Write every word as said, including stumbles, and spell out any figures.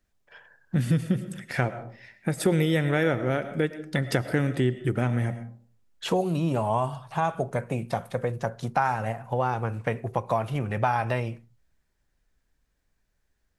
ครับถ้าช่วงนี้ยังได้แบบว่าได้ยังจับเครื่องดนตรีอยู่บ้างไหมครับช่วงนี้เหรอถ้าปกติจับจะเป็นจับกีตาร์แหละเพราะว่ามันเป็นอุปกรณ์ที่อยู่ในบ้านได้